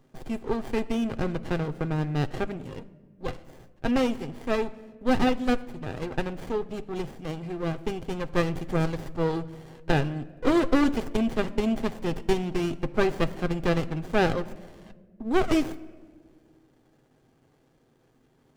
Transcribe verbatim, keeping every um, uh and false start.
You've also been on the Tunnel for Man Met, haven't you? Yes. Amazing. So what I'd love to know, and I'm sure people listening who are thinking of going to drama school, um, or, or just inter- interested in the, the process, having done it themselves, what is